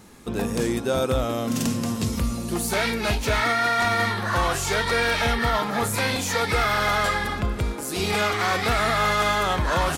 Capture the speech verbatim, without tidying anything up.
حیدرم تو سن کم عاشق امام حسین شدم، زیر علم